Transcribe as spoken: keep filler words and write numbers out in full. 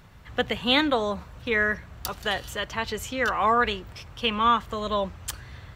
But the handle here up that attaches here already came off. The little